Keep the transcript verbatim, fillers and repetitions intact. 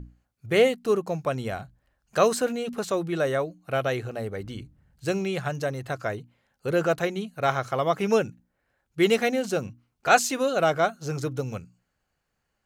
बे टुर कम्पानिया गावसोरनि फोसाव-बिलाइयाव रादाय होनाय बायदि जोंनि हान्जानि थाखाय रोगाथायनि राहा खालामाखैमोन, बेनिखायनो जों गासिबो रागा जोंजोबदोंमोन!